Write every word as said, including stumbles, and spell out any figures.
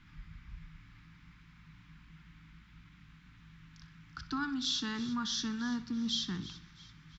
кто мишель машина это мишель